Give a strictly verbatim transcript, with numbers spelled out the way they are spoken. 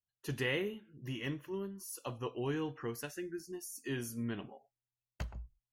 Today, the influence of the oil processing business is minimal.